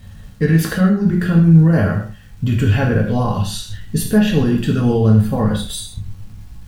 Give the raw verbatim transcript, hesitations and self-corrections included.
It is currently becoming rare due to habitat loss, especially to the lowland forests.